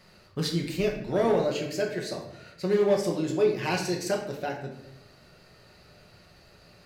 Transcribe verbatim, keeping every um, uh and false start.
Listen, you can't grow unless you accept yourself. Somebody who wants to lose weight has to accept the fact that